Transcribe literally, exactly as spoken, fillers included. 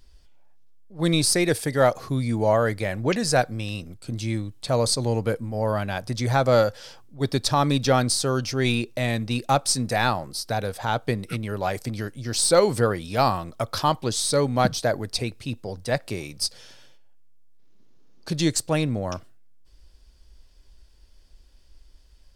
When you say to figure out who you are again, what does that mean? Could you tell us a little bit more on that? Did you have a, with the Tommy John surgery and the ups and downs that have happened in your life, and you're, you're so very young, accomplished so much that would take people decades. Could you explain more?